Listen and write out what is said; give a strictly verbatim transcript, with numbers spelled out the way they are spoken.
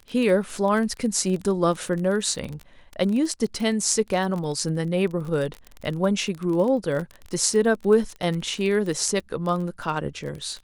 Here, Florence conceived a love for nursing and used to tend sick animals in the neighborhood, and when she grew older, to sit up with and cheer the sick among the cottagers.